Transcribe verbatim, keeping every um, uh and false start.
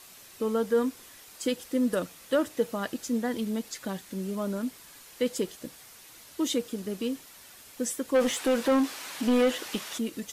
Doladım, çektim dört. dört defa içinden ilmek çıkarttım yuvanın ve çektim. Bu şekilde bir fıstık oluşturdum. bir, iki, üç,